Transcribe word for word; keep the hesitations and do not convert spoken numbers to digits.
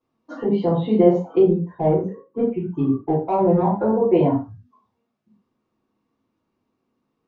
Circonscription Sud-Est élit treize députés au Parlement européen.